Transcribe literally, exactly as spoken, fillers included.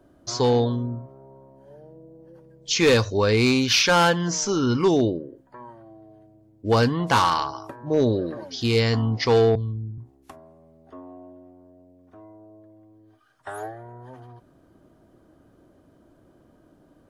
松，却回山寺路，闻打暮天钟。